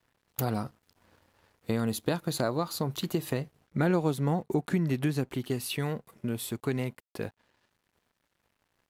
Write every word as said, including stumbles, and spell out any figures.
Voilà. Et on espère que ça va avoir son petit effet. Malheureusement, aucune des deux applications ne se connecte